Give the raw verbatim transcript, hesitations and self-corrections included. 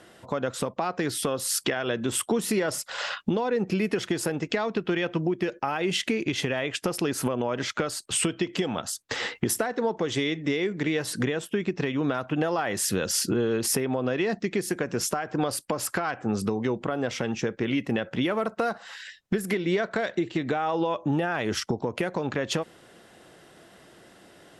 kodekso pataisos kelia diskusijas. Norint lytiškai santykiauti, turėtų būti aiškiai išreikštas laisvanoriškas sutikimas. Įstatymo pažeidėjų grės, grėstų iki trejų metų nelaisvės. Seimo narė tikisi, kad įstatymas paskatins daugiau pranešančių apie lytinę prievartą. Visgi lieka iki galo neaišku, kokia konkrečia